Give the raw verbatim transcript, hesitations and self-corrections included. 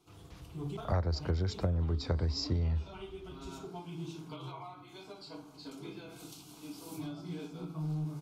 А расскажи что-нибудь о России.